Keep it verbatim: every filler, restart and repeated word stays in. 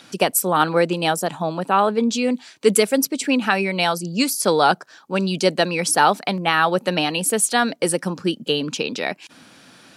to get salon-worthy nails at home with Olive and June, the difference between how your nails used to look when you did them yourself and now with the Mani system is a complete game changer.